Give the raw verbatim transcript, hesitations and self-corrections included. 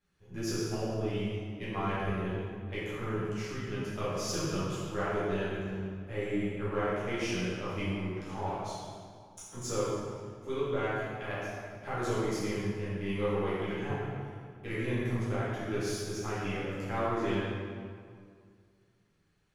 This is only, in my opinion, a current treatment of symptoms rather than a eradication of the root cause. And so, if we look back at how does obesity and, and being overweight even happen, it again comes back to this this idea of calories in,